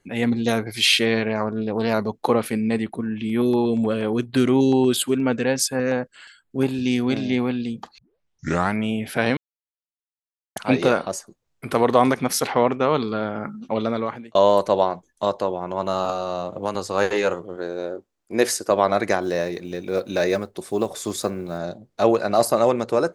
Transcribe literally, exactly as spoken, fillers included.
ايام اللعب في الشارع وال- ولعب الكرة في النادي كل يوم و- والدروس والمدرسة واللي واللي امم. واللي يعني فاهم. حقيقة انت حصل. انت برضو عندك نفس الحوار ده ولا ولا انا لوحدي؟ اه طبعا، اه طبعا، وانا وانا صغير، آه، نفسي طبعا ارجع ل... ل... لايام الطفولة، خصوصا آه، اول انا اصلا اول ما اتولدت